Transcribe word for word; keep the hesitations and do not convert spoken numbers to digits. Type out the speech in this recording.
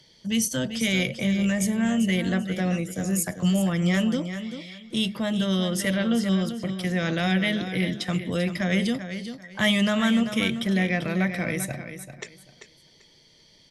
Visto que es una escena donde la protagonista se está como bañando y cuando cierra los ojos porque se va a lavar el, el champú del cabello, hay una mano que, que le agarra la cabeza.